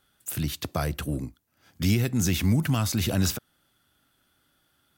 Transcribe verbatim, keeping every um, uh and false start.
Pflicht beitrugen. Die hätten sich mutmaßlich eines